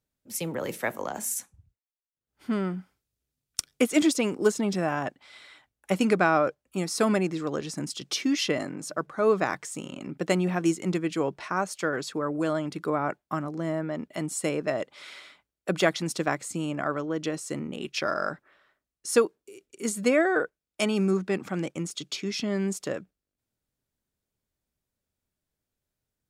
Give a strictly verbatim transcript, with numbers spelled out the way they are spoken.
seem really frivolous. Hmm. It's interesting listening to that. I think about, you know, so many of these religious institutions are pro-vaccine, but then you have these individual pastors who are willing to go out on a limb and, and say that objections to vaccine are religious in nature. So is there any movement from the institutions to